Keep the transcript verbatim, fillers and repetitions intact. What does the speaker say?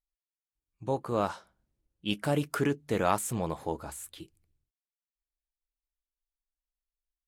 僕は怒り狂ってるアスモの方が好き。